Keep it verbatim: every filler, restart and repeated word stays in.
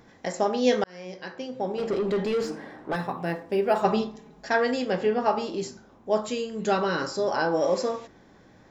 as for me my I think for me to introduce my my favourite hobby currently my favourite hobby is watching drama so I will also